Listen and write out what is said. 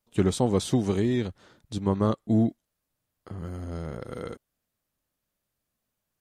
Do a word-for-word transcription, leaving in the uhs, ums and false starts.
que le son va s'ouvrir du moment où euh,